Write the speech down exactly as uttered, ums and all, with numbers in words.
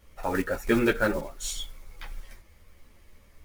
Fabricación de canoas.